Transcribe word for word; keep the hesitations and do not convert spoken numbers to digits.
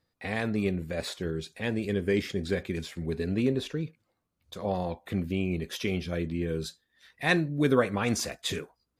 and the investors and the innovation executives from within the industry to all convene, exchange ideas, and with the right mindset too.